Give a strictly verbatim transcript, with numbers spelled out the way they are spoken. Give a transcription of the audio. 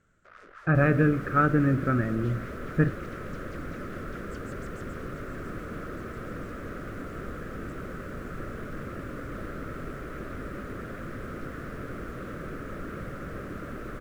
Redel cade nel tranello. Per...